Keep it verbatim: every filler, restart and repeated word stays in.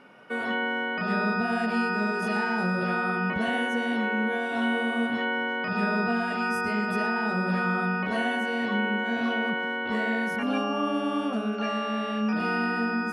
Nobody goes out on Pleasant Row. Nobody stands out on Pleasant Row. There's more than this.